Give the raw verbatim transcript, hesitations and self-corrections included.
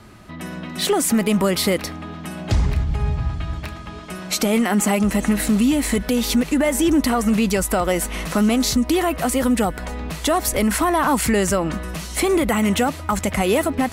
Schluss mit dem Bullshit. Stellenanzeigen verknüpfen wir für dich mit über siebentausend Videostories von Menschen direkt aus ihrem Job. Jobs in voller Auflösung. Finde deinen Job auf der Karriereplattform